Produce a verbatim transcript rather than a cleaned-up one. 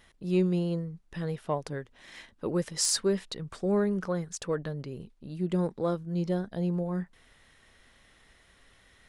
"You mean," Penny faltered, but with a swift, imploring glance toward Dundee, "you don't love Nita any more?"